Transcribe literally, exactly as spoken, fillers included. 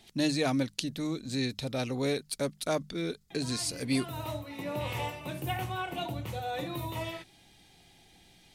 نزي عملكيتو زي تدالوه تبتاب ازي السعبيو